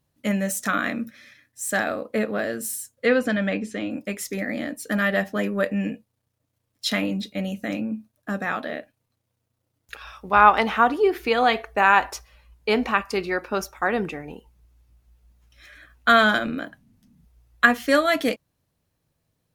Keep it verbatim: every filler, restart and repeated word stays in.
in this time. So it was, it was an amazing experience, and I definitely wouldn't change anything about it. Wow. And how do you feel like that impacted your postpartum journey? Um, I feel like it